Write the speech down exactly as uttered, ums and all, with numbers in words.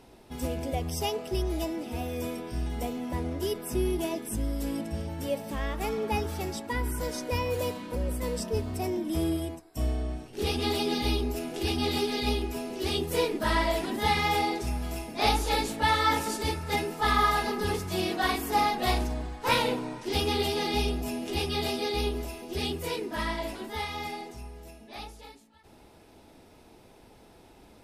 Die Glöckchen klingen hell, wenn man die Zügel zieht. Wir fahren welchen Spaß so schnell mit unserem Schlittenlied. Klingelingeling, klingelingeling, klingt's in Wald und Welt. Welchen Spaß Schlitten fahren durch die weiße Welt. Hey, klingelingeling, klingelingeling, klingt's in Wald und Welt.